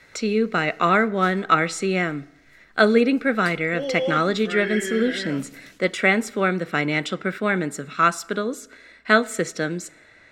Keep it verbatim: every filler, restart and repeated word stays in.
To you by R one R C M, a leading provider of technology-driven solutions that transform the financial performance of hospitals, health systems,